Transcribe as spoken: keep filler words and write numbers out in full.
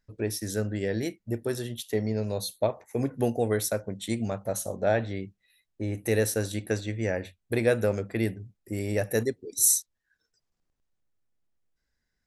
precisando ir ali. Depois a gente termina o nosso papo. Foi muito bom conversar contigo, matar a saudade e, e ter essas dicas de viagem. Obrigadão, meu querido. E até depois.